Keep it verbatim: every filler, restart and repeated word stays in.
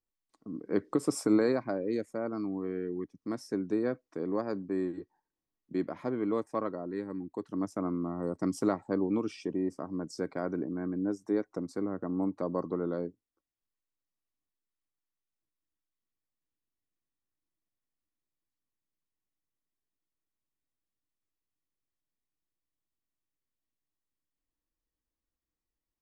القصص اللي هي حقيقية فعلا و... وتتمثل ديت الواحد بي... بيبقى حابب اللي هو يتفرج عليها من كتر مثلا ما هي تمثيلها حلو. نور الشريف، أحمد زكي، عادل إمام، الناس ديت تمثيلها كان ممتع برضه للعين.